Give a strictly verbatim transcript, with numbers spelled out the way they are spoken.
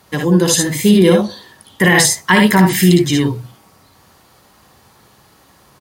segundo sencillo tras I Can Feel You.